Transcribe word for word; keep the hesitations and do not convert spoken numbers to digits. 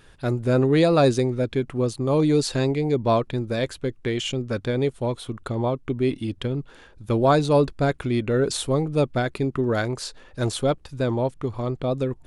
and then realizing that it was no use hanging about in the expectation that any fox would come out to be eaten, the wise old pack leader swung the pack into ranks and swept them off to hunt other